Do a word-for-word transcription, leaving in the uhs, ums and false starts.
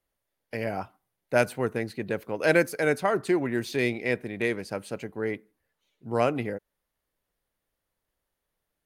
Yeah, that's where things get difficult, and it's and it's hard too when you're seeing Anthony Davis have such a great run here.